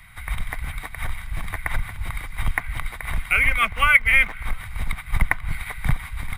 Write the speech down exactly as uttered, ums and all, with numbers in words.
Gotta get my flag, man.